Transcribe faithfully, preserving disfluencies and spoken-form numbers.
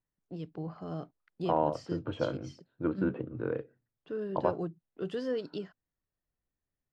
也不喝，也不哦，就是吃不喜欢起司。乳制嗯，品之类的。对对对，好吧，我我就是一